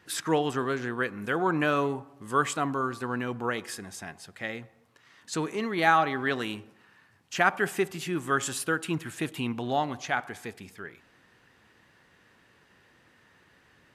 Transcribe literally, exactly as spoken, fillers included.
scrolls were originally written. There were no verse numbers, there were no breaks in a sense, okay? So in reality, really, chapter fifty-two, verses thirteen through fifteen belong with chapter fifty-three.